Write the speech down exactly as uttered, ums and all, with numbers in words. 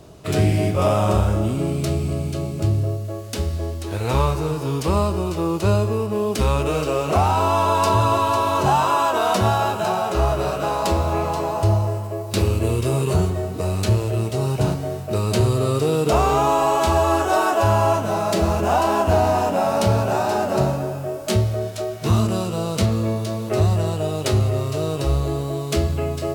plývání.